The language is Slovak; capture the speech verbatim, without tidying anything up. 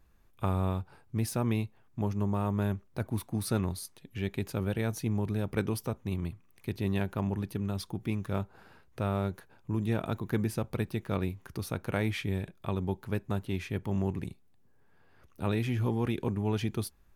A my sami možno máme takú skúsenosť, že keď sa veriaci modlia pred ostatnými, keď je nejaká modlitebná skupinka, tak ľudia ako keby sa pretekali, kto sa krajšie alebo kvetnatejšie pomodlí. Ale Ježiš hovorí o dôležitosti